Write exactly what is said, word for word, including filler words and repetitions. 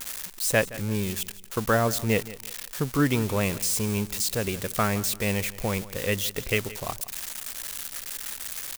Sat amused, her brows knit, her brooding glance seeming to study the fine Spanish point that edged the tablecloth.